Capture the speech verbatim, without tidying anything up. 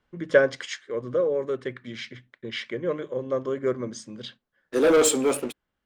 Bir tane küçük odada, orada tek bir ışık ışık yanıyor. Onu ondan dolayı görmemişsindir. Helal olsun dostum.